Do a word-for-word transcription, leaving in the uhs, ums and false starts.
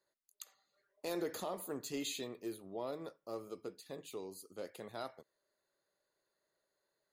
And a confrontation is one of the potentials that can happen.